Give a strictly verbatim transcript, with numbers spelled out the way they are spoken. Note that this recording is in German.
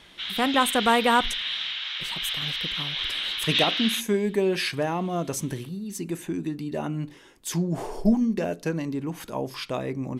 Fernglas dabei gehabt. Ich hab's gar nicht gebraucht. Fregattenvögel, Schwärmer, das sind riesige Vögel, die dann zu Hunderten in die Luft aufsteigen und